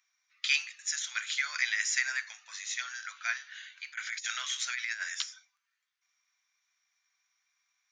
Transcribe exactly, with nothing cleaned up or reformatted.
King se sumergió en la escena de composición local y perfeccionó sus habilidades.